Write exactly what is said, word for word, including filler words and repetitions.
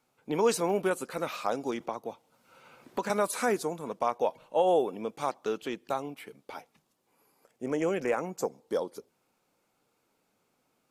你们为什么目标只看到韩国瑜八卦，不看到蔡总统的八卦？哦，你们怕得罪当权派，你们永远两种标准。